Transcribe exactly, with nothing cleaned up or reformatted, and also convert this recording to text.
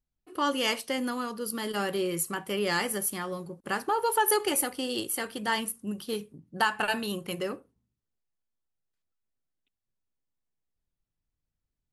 Poliéster não é um dos melhores materiais, assim, a longo prazo, mas eu vou fazer o quê? Se é o que, se é o que dá, em- que dá pra mim, entendeu?